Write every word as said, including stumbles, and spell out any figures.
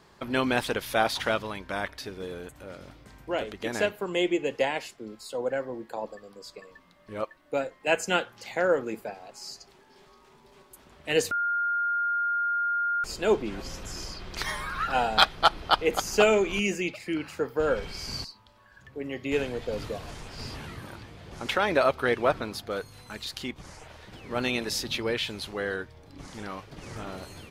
I have no method of fast traveling back to the, uh, right, the beginning. Except for maybe the dash boots or whatever we call them in this game. Yep. But that's not terribly fast. And it's snow beasts. Uh, it's so easy to traverse when you're dealing with those guys. Yeah. I'm trying to upgrade weapons, but I just keep running into situations where, you know, uh,